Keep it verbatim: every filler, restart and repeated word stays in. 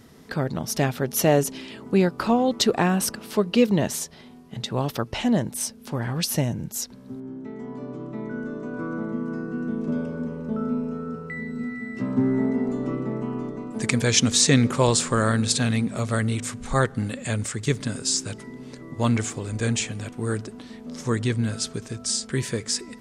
Cardinal Stafford says we are called to ask forgiveness and to offer penance for our sins. The Confession of Sin calls for our understanding of our need for pardon and forgiveness, that wonderful invention, that word forgiveness with its prefix.